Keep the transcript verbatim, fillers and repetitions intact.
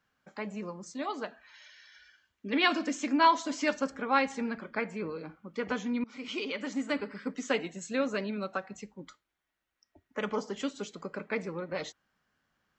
крокодиловы слезы. Для меня вот это сигнал, что сердце открывается именно крокодиловые. Вот я даже не, я даже не знаю, как их описать, эти слезы, они именно так и текут. Я просто чувствую, что как крокодил рыдаешь.